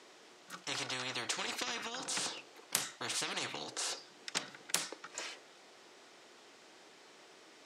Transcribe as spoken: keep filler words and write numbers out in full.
it can do either twenty-five volts or seventy volts.